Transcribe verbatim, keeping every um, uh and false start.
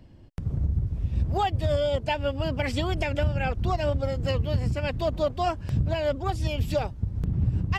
Вот там мы прошли, там, там, то, то, то, то, то, то, то, бросили, и все.